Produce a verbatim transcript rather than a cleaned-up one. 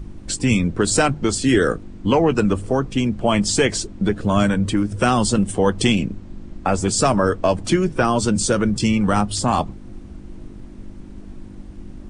sixteen percent this year, lower than the fourteen point six percent decline in two thousand fourteen. As the summer of two thousand seventeen wraps up,